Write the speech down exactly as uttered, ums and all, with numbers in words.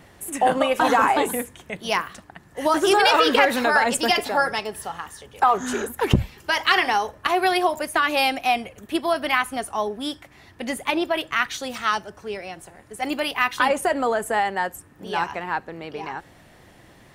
Still. Only if he dies. Yeah. Well, this even if he gets hurt, if he gets hurt, Megan still has to do it. Oh, jeez. Okay. But I don't know. I really hope it's not him. And people have been asking us all week. But does anybody actually have a clear answer? Does anybody actually? I said Melissa, and that's yeah. not going to happen. Maybe yeah. now.